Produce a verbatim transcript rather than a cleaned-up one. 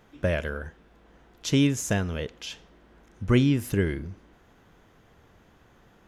better. Cheese sandwich. Breathe through.